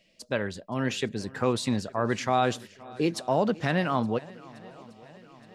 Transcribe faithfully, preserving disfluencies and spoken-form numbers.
better? Is it ownership? Is it coasting? Is it arbitrage? It's all dependent on what